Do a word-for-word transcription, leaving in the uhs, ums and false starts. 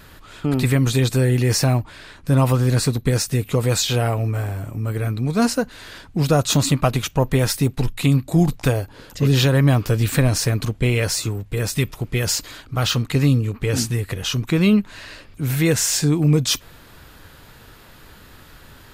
que tivemos desde a eleição da nova liderança do P S D, que houvesse já uma, uma grande mudança. Os dados são simpáticos para o P S D porque encurta Sim. ligeiramente a diferença entre o P S e o P S D, porque o P S baixa um bocadinho e o P S D hum. cresce um bocadinho. Vê-se uma disputa